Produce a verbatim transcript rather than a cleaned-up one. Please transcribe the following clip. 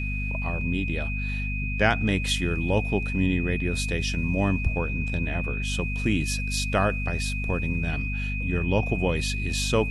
our media. That makes your local community radio station more important than ever. So please start by supporting them. Your local voice is so